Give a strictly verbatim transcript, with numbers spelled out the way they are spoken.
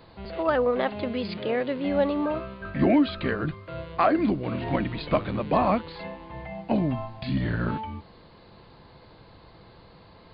So I won't have to be scared of you anymore? You're scared? I'm the one who's going to be stuck in the box. Oh, dear.